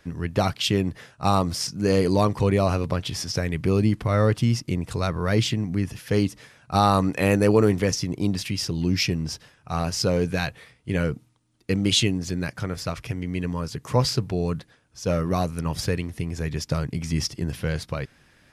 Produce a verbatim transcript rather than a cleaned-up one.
reduction. Um, the Lime Cordiale have a bunch of sustainability priorities in collaboration with Feet, um, and they want to invest in industry solutions uh, so that, you know, emissions and that kind of stuff can be minimized across the board. So rather than offsetting things, they just don't exist in the first place.